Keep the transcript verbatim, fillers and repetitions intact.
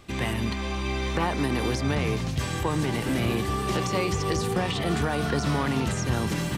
Bend. That minute was made for Minute Maid. The taste as fresh and ripe as morning itself.